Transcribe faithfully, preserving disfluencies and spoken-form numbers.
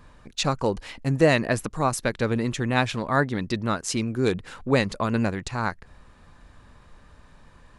chuckled, and then, as the prospect of an international argument did not seem good, went on another tack.